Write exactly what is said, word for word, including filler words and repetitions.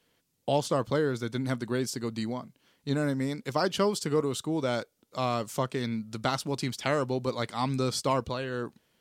all-star players that didn't have the grades to go D one. You know what I mean? If I chose to go to a school that uh, fucking the basketball team's terrible, but like I'm the star player